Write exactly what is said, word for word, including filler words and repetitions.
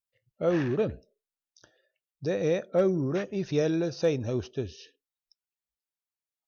Aure. Det er aure i fjellet seinhaustes.